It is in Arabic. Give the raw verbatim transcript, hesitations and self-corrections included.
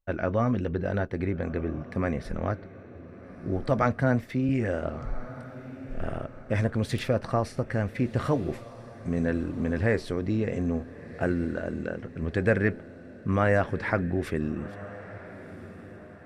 العظام اللي بدأناه تقريبا قبل ثمانية سنوات. وطبعا كان في احنا كمستشفيات خاصة كان في تخوف من من الهيئة السعودية انه المتدرب ما ياخذ حقه في